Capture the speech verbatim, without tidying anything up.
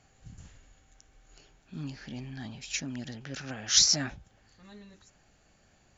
ни хрена ни в чем не разбираешься